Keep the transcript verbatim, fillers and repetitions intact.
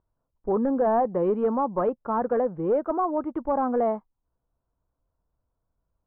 பொண்ணுங்க தைரியமா பைக் கார்களை வேகமா ஓட்டிட்டு போறாங்களே.